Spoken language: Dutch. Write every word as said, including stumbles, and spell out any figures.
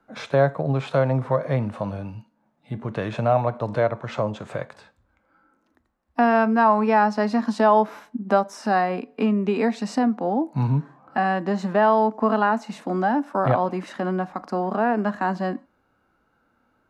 sterke ondersteuning voor één van hun hypothese, namelijk dat derde persoonseffect. Uh, nou ja, zij zeggen zelf dat zij in die eerste sample mm-hmm. uh, dus wel correlaties vonden voor ja. al die verschillende factoren. En dan gaan ze